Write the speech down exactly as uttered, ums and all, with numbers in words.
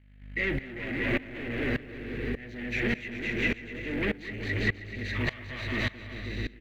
Everyone has a church.